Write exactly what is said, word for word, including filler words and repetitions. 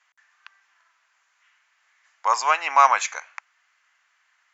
позвони мамочка